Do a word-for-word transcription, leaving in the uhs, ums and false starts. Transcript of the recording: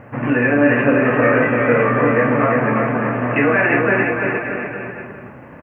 Le